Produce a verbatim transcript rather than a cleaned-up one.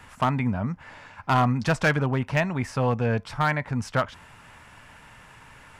funding them. Um, just over the weekend, we saw the China Construction